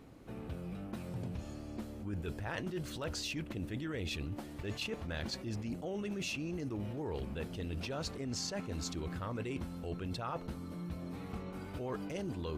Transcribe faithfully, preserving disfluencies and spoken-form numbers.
With the patented Flex Chute configuration, the ChipMax is the only machine in the world that can adjust in seconds to accommodate open top or end load